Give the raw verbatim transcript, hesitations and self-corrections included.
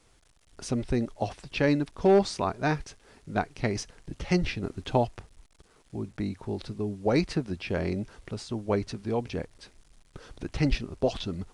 something off the chain, of course, like that, in that case the tension at the top would be equal to the weight of the chain plus the weight of the object. The tension at the bottom